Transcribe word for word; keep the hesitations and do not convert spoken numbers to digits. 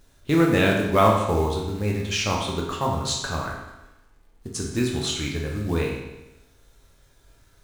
Here and there the ground floors have been made into shops of the commonest kind. It's a dismal street in every way.